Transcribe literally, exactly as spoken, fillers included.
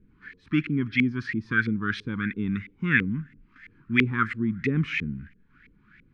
Speaking of Jesus, he says in verse seven, in him we have redemption